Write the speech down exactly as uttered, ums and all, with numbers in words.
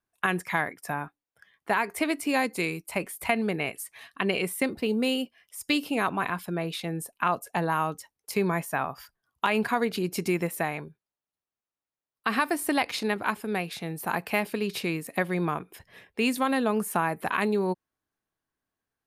and character. The activity I do takes ten minutes, and it is simply me speaking out my affirmations out aloud to myself. I encourage you to do the same. I have a selection of affirmations that I carefully choose every month. These run alongside the annual